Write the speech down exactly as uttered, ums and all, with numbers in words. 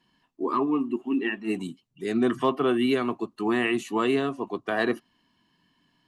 واول دخول اعدادي، لان الفتره دي انا كنت واعي شويه، فكنت عارف